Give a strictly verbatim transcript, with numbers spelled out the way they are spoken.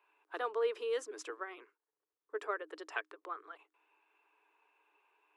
I don't believe he is Mister Vrain, retorted the detective bluntly.